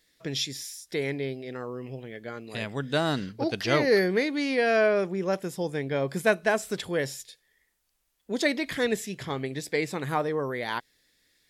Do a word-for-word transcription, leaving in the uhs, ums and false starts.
and she's standing in our room holding a gun. Like, yeah, we're done with okay, the joke. Maybe uh, we let this whole thing go because that that's the twist, which I did kind of see coming just based on how they were reacting.